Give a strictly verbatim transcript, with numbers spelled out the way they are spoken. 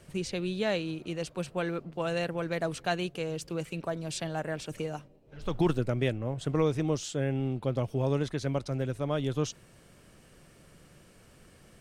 y Sevilla y, y después vuelve, poder volver a Euskadi, que estuve cinco años en la Real Sociedad. Esto curte también, ¿no? Siempre lo decimos en cuanto a los jugadores que se marchan de Lezama y estos